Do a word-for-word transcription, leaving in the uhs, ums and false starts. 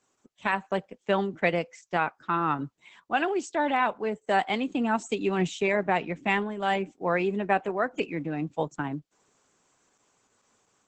catholic film critics dot com. Why don't we start out with uh, anything else that you want to share about your family life or even about the work that you're doing full-time?